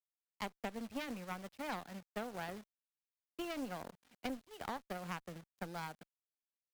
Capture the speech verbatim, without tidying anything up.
at seven p.m. you were on the trail, and so was Daniel. And he also happens to love